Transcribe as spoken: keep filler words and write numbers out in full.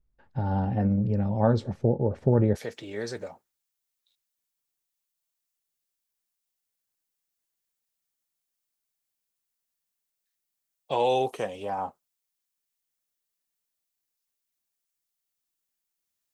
Uh, and, you know, ours were, for, were forty or fifty years ago. Okay, yeah.